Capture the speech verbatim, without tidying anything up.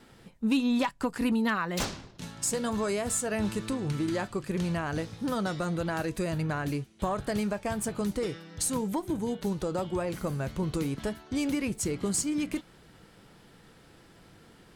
Vigliacco criminale! Se non vuoi essere anche tu un vigliacco criminale, non abbandonare i tuoi animali. Portali in vacanza con te. Su w w w punto dog welcome punto i t gli indirizzi e i consigli che